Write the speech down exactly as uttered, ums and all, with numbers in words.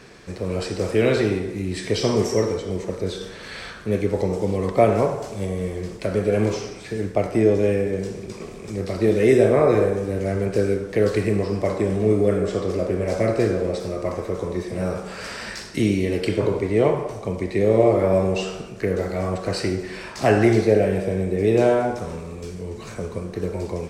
en todas las situaciones y, y que son muy fuertes, muy fuertes un equipo como, como local, ¿no? Eh, también tenemos el partido de, del partido de ida, ¿no? De, de realmente de, creo que hicimos un partido muy bueno nosotros la primera parte y luego la segunda parte fue condicionada. Y el equipo compitió, compitió, acabamos, creo que acabamos casi al límite de la alineación indebida, con, con, con, con,